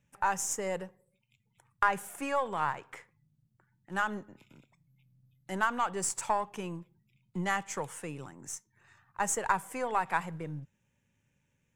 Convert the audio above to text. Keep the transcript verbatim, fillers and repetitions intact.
I said, I feel like, and I'm, and I'm not just talking natural feelings. I said, I feel like I have been